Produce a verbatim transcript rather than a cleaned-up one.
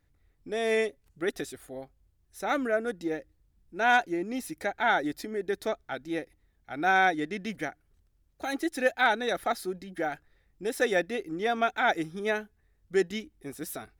ne Britishfoɔ. Saa mmerɛ no deɛ na yɛnni sika a yɛtumi de tɔ adeɛ anaa yɛde di dwa. Kwan titire a na yɛfa so di dwa ne sɛ yɛde nneɛma a ehia bedi nsesa.